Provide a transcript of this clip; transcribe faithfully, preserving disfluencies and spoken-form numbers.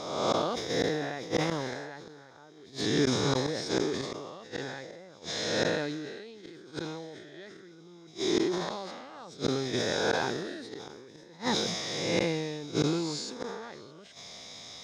And the moon was super bright.